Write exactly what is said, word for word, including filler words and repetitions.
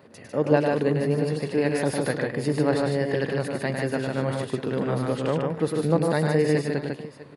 Od lat organizujemy coś takiego jak salsoteka, gdzie właśnie te latynoskie tańce zawsze na moście kultury u nas goszczą. Po prostu noc tańca jest jakby taki